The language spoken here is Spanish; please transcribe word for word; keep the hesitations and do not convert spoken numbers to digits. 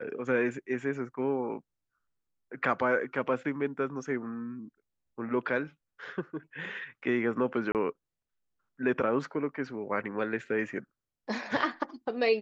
O sea, es, es eso, es como, capaz, capaz te inventas, no sé, un, un local que digas, no, pues yo le traduzco lo que su animal le está diciendo. Me